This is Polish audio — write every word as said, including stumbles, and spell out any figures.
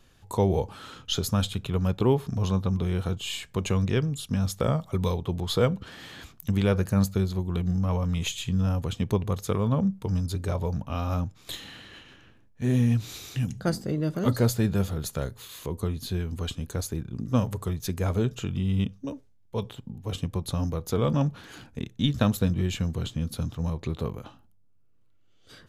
Około szesnaście kilometrów, można tam dojechać pociągiem z miasta albo autobusem. Viladecans to jest w ogóle mała mieścina właśnie pod Barceloną, pomiędzy Gawą a yy, Castelldefels. A Castelldefels, tak, w okolicy właśnie Castell, no w okolicy Gawy, czyli no, pod, właśnie pod całą Barceloną i tam znajduje się właśnie centrum outletowe.